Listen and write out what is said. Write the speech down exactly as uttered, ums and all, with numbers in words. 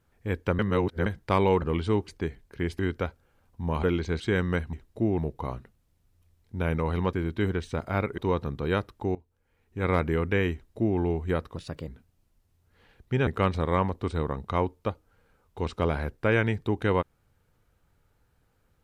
että me uskemme taloudellisuuksesti kristyytä mahdollisesti emme kuun mukaan. Näin ohjelmatytöt yhdessä ry-tuotanto jatkuu ja Radio Day kuuluu jatkossakin. Minä Kansan Raamattuseuran kautta, koska lähettäjäni tukevat